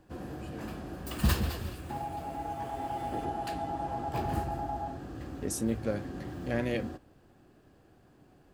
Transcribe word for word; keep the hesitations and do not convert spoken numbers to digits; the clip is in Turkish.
Kesinlikle. Yani